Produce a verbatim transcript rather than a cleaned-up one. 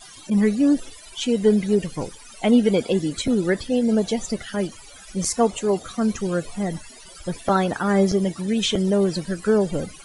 In her youth, she had been beautiful, and even at eighty-two retained the majestic height, the sculptural contour of head, the fine eyes and the Grecian nose of her girlhood.